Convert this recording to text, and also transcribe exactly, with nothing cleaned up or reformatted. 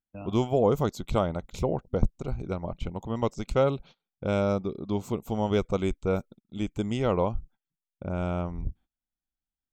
Ja. Och då var ju faktiskt Ukraina klart bättre i den matchen. De kommer mötas ikväll. Eh, då då får, får man veta lite, lite mer då. Eh,